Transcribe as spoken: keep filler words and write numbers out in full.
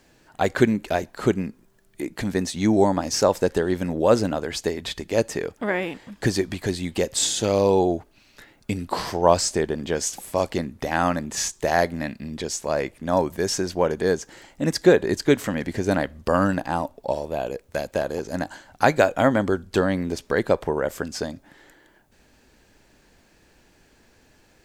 I couldn't I couldn't convince you or myself that there even was another stage to get to. Right. Because it because you get so encrusted and just fucking down and stagnant and just like, no, this is what it is. And it's good. It's good for me because then I burn out all that it, that that is. And I got I remember during this breakup we're referencing,